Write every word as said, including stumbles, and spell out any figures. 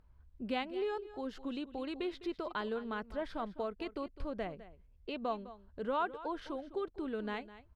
ganglion কোষগুলি পরিবেষ্টিত আলোর মাত্রা সম্পর্কে তথ্য দেয় এবং রড ও শঙ্কুর তুলনায়